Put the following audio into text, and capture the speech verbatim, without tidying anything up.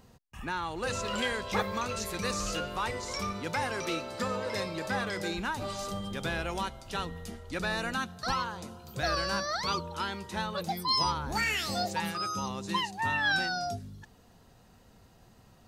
Now listen here, chipmunks, to this advice. You better be good and you better be nice. You better watch out, you better not cry, better not pout, I'm telling you why. Santa Claus is coming